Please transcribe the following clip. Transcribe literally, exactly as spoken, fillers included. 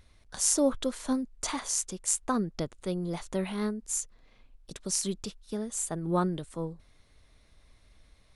A sort of fantastic, stunted thing left their hands. It was ridiculous and wonderful.